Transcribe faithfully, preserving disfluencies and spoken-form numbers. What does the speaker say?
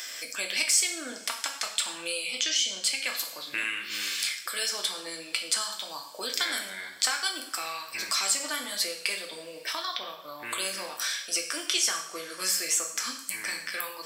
그래도 핵심 딱딱딱 정리해 주신 책이었었거든요. 음, 음. 그래서 저는 괜찮았던 것 같고 일단은 네. 작으니까 계속 음. 가지고 다니면서 읽기도 너무 편하더라고요. 음. 그래서 이제 끊기지 않고 읽을 수 있었던 약간 음. 그런 것